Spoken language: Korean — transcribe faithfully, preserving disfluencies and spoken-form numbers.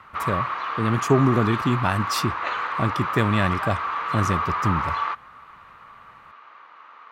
같아요. 왜냐하면 좋은 물건들이 그리 많지 않기 때문이 아닐까 하는 생각도 듭니다.